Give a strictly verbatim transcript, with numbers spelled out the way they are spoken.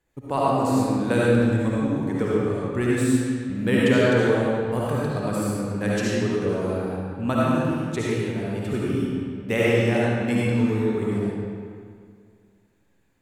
ꯅꯨꯄꯥ ꯑꯃꯁꯨꯡ ꯂꯂꯣꯟꯕꯒꯤ ꯃꯄꯨ ꯑꯣꯏꯒꯗꯧꯔꯤꯕ ꯄ꯭ꯔꯤꯟꯁ ꯃꯤꯔꯖꯥ ꯕꯈꯠ ꯑꯃꯁꯨꯡ ꯅꯖꯤꯕꯨꯗꯧꯂꯥꯅ ꯃꯊꯪꯒꯤ ꯆꯍꯤ ꯇꯔꯥꯅꯤꯊꯣꯏꯒꯤ ꯗꯦꯜꯂꯤꯗ ꯅꯤꯡꯊꯧꯔꯦꯜ ꯑꯣꯏꯅ